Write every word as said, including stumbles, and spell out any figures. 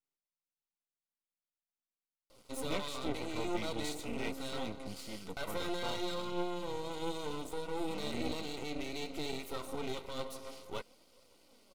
أفلا ينظرون إلى الإبل كيف خلقت